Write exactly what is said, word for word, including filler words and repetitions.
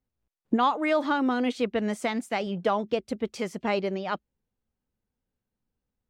Not real home ownership in the sense that you don't get to participate in the up